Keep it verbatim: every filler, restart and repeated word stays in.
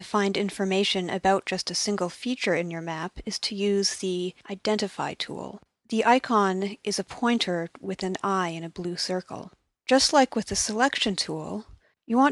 to find information about just a single feature in your map is to use the Identify tool. The icon is a pointer with an eye in a blue circle. Just like with the Selection tool, you want